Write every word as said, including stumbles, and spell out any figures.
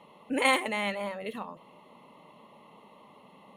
แน่แน่แน่ไม่ได้ท้อง